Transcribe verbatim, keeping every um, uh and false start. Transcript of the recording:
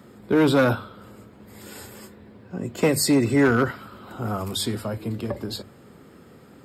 There's a, I can't see it here. Um, let's see if I can get this.